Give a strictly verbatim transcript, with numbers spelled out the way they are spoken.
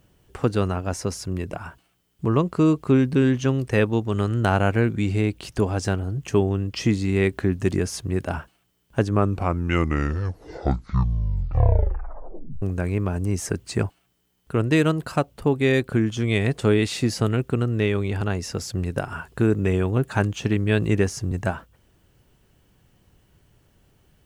퍼져나갔었습니다. 물론 그 글들 중 대부분은 나라를 위해 기도하자는 좋은 취지의 글들이었습니다. 하지만 반면에 상당히 많이 있었지요. 그런데 이런 카톡의 글 중에 저의 시선을 끄는 내용이 하나 있었습니다. 그 내용을 간추리면 이랬습니다.